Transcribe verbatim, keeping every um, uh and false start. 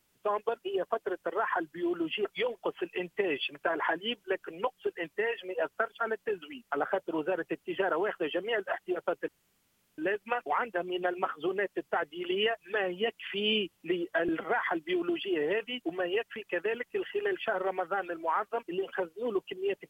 ديسمبر هي فترة الراحة البيولوجية، ينقص الإنتاج نتاع الحليب، لكن نقص الإنتاج ما يأثرش على التزويد، على خاطر وزارة التجارة واخذة جميع الاحتياطات اللازمة وعندها من المخزونات التعديلية ما يكفي للراحة البيولوجية هذه، وما يكفي كذلك خلال شهر رمضان المعظم اللي نخزنوا له كميات